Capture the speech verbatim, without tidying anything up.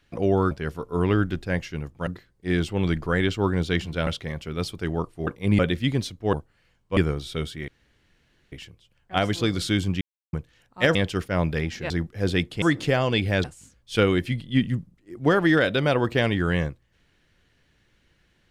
Or there for earlier detection of breast is one of the greatest organizations out of cancer. That's what they work for. Any, but if you can support both of those associations, Absolutely. Obviously the Susan G. Komen, every cancer foundation yeah. has, a, has a every county has. Yes. So if you, you you wherever you're at, doesn't matter what county you're in.